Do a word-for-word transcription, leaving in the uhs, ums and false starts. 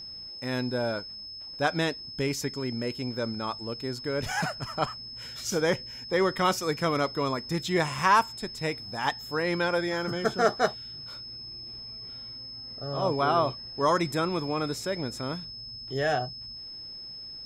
And uh, that meant basically making them not look as good. So they, they were constantly coming up going like, did you have to take that frame out of the animation? oh, oh, wow. Boy. We're already done with one of the segments, huh? Yeah.